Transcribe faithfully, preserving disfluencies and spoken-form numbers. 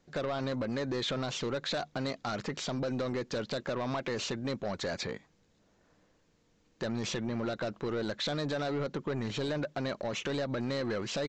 કરવા અને બંને દેશોના સુરક્ષા અને આર્થિક સંબંધો અંગે ચર્ચા કરવા માટે સિડની પહોંચ્યા છે. તેમની સિડની મુલાકાત પૂર્વે લક્ષાને જણાવ્યું હતું કે ન્યૂઝીલેન્ડ અને ઓસ્ટ્રેલિયા બંને વ્યવસાયિક